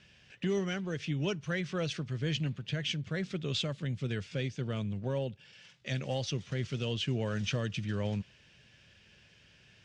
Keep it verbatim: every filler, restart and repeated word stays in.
Do remember, if you would, pray for us for provision and protection. Pray for those suffering for their faith around the world, and also pray for those who are in charge of your own